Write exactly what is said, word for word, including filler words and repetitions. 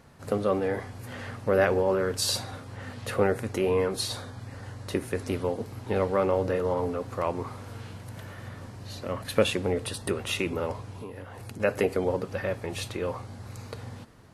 comes on there, or that welder, it's two hundred fifty amps, two fifty volt. It'll run all day long, no problem. So, especially when you're just doing sheet metal. Yeah, that thing can weld up to half inch steel.